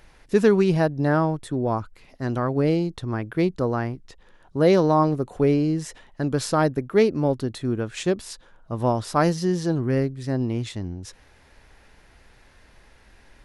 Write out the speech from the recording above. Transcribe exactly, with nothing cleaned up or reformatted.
Thither we had now to walk, and our way, to my great delight, lay along the quays and beside the great multitude of ships of all sizes and rigs and nations.